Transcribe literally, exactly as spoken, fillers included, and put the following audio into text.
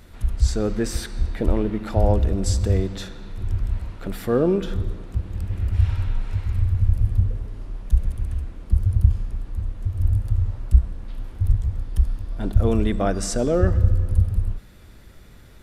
So this can only be called in state confirmed. And only by the seller.